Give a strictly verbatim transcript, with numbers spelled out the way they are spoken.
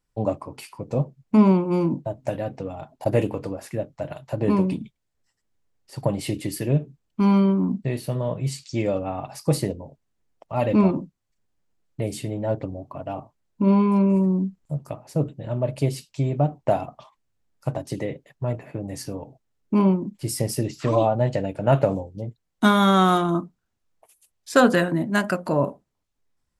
音楽を聴くことうんうん。だったり、あとは食べることが好きだったら、食べうるときん。にそこに集中する。うん。で、その意識が少しでもあれうばん。練習になると思うから、うん。なんかそうですね、あんまり形式ばった形でマインドフルネスをうん。実践する必要はないんじゃないかなと思うね。ああ、そうだよね。なんかこう、